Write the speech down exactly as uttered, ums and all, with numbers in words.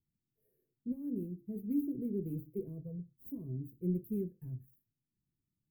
Ronnie has recently released the album "Songs in the Key of F".